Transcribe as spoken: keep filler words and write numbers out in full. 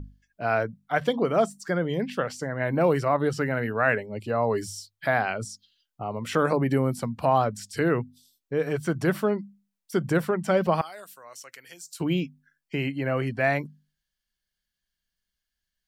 Uh, I think with us, it's going to be interesting. I mean, I know he's obviously going to be writing like he always has. Um, I'm sure he'll be doing some pods too. It, it's a different, it's a different type of hire for us. Like in his tweet, he, you know, he thanked